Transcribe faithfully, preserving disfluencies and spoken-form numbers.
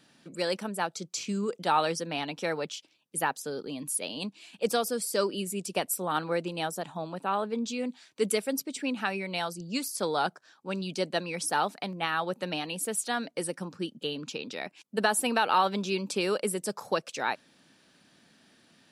It really comes out to two dollars a manicure, which is absolutely insane. It's also so easy to get salon-worthy nails at home with Olive and June. The difference between how your nails used to look when you did them yourself and now with the Mani system is a complete game changer. The best thing about Olive and June, too, is it's a quick dry.